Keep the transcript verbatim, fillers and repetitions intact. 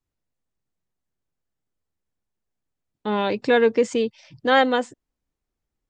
Ay, claro que sí. No, además,